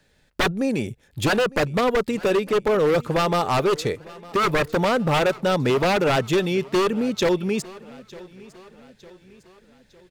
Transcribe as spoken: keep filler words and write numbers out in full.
પદ્મિની, જેને પદ્માવતી તરીકે પણ ઓળખવામાં આવે છે, તે વર્તમાન ભારતના મેવાડ રાજ્યની તેરમી ચૌદમી